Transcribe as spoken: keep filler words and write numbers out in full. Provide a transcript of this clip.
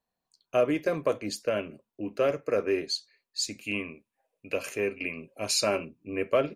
Habita en Pakistán, Uttar Pradesh, Sikkim, Darjeeling, Assam, Nepal